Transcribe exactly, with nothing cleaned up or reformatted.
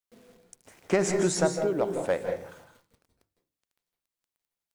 Qu'est-ce que ça peut leur faire?